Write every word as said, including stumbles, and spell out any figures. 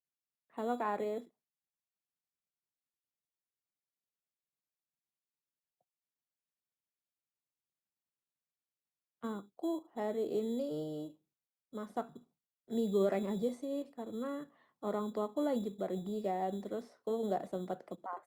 Halo Kak Arif. Aku hari ini masak mie goreng aja sih, karena orang tuaku lagi pergi kan, terus aku nggak sempet ke pasar.